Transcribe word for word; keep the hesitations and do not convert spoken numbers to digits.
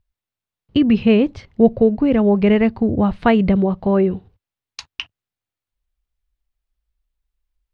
E B H gũkũngũĩra wongerereku wa faida mwaka ũyũ